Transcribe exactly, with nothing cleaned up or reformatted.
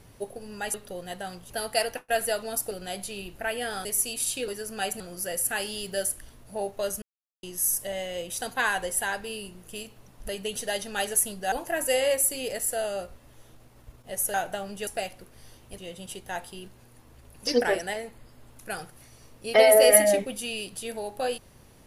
um pouco mais eu tô, né, da onde. Então eu quero trazer algumas coisas, né, de praiana, desse estilo, coisas mais, é, saídas, roupas mais é, estampadas, sabe, que da identidade mais assim, da... vamos trazer esse, essa, essa, da onde eu perto. A gente tá aqui de praia, né, pronto. E conhecer é... esse tipo de, de roupa e